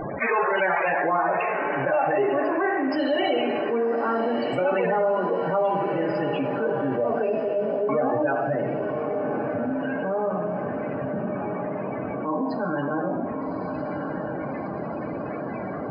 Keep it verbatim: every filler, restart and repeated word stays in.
Children out that wide. What happened today was I just... But I mean, how long, how long has it been since you could do that? Okay. Yeah, without paying. Oh. Long time. I don't...